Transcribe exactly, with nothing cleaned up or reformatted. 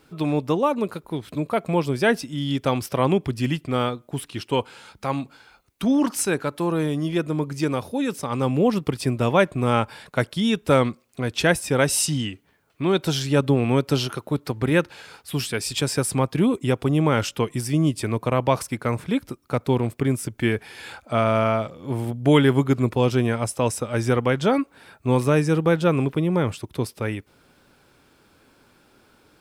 Думаю, да ладно, как, ну как можно взять и там страну поделить на куски, что там Турция, которая неведомо где находится, она может претендовать на какие-то части России. Ну это же, я думаю, ну это же какой-то бред. Слушайте, а сейчас я смотрю, я понимаю, что, извините, но Карабахский конфликт, которым, в принципе, в более выгодном положении остался Азербайджан, но за Азербайджаном мы понимаем, что кто стоит.